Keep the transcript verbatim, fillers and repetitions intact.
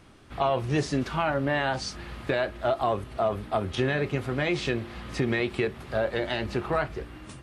of this entire mass that uh, of, of, of genetic information to make it uh, and to correct it.